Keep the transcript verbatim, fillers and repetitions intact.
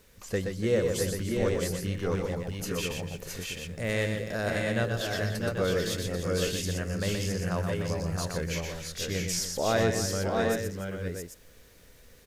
the year was the B-boy and B-girl competition. And uh, another strength of Boda she has is she's an amazing health and wellness coach. She inspires and motivates.